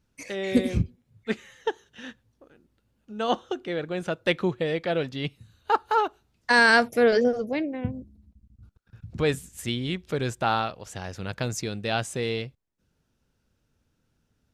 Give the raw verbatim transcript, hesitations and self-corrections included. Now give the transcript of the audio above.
Eh, no, qué vergüenza. T Q G de Karol G. Ah, pero eso es bueno. Pues sí, pero está, o sea, es una canción de hace